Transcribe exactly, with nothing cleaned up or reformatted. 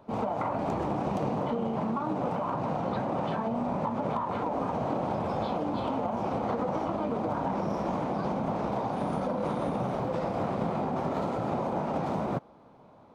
Please mind the gap between the train and the platform. Change here to the Piccadilly line.